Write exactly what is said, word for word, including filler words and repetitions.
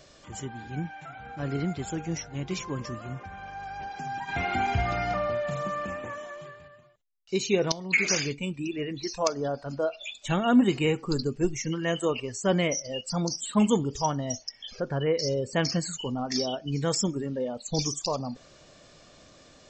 就是明，我连得做有时呢的喜欢主音。一些让路地上给天地连的套里啊，谈的像阿美的给可的，比如说来做给山呢，呃，长长中的套呢，他他的呃 San Francisco 那里啊，你那送给人的呀，冲突错了。